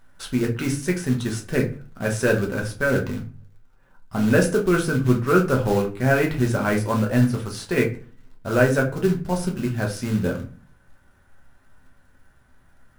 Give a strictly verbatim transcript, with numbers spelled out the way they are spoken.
must be at least six inches thick, I said with asperity. Unless the person who drilled the hole carried his eyes on the ends of a stick, Eliza couldn't possibly have seen them.